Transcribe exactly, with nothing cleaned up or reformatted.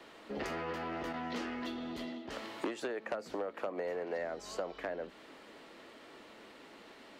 Usually a customer will come in and they have some kind of